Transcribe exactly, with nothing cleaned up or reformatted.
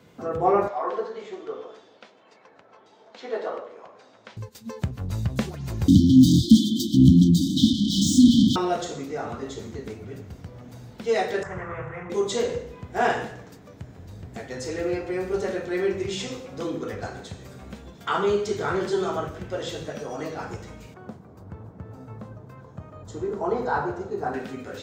আপনার বলার ধরনটা যদি সুন্দর হয় সেটা জনপ্রিয় হবে। বাংলা ছবিতে আমাদের ছবিতে দেখবেন যে একটা ছেলে মেয়ে প্রেম করছে, হ্যাঁ একটা ছেলে মেয়ে প্রেম করছে, একটা প্রেমের দৃশ্য দম করে গানে চলে। আমি একটি গানের জন্য আমার প্রিপারেশন থাকে অনেক আগে থেকে, ছবির অনেক আগে থেকে গানের প্রিপারেশন।